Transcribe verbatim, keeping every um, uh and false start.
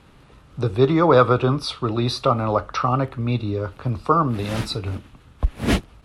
The video evidence released on electronic media confirmed the incident.